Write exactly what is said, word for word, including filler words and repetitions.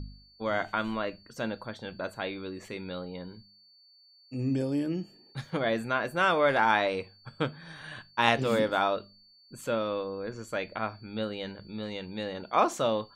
Where I'm like starting to question if that's how you really say million. Million? Right. It's not. It's not a word I I have to worry about. So it's just like a oh, million, million, million. Also,